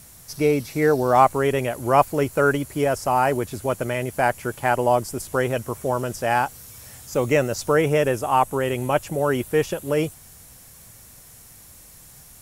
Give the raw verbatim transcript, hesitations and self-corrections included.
This gauge here, we're operating at roughly thirty P S I, which is what the manufacturer catalogs the spray head performance at. So again, the spray head is operating much more efficiently.